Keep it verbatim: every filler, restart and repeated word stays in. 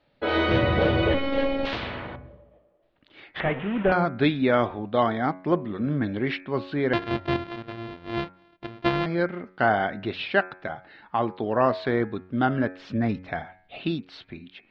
خجودة ضية هدايا طلب من رشد وزير قا جشقتا على طراسة بتمملة سنيتا هيت سبيتش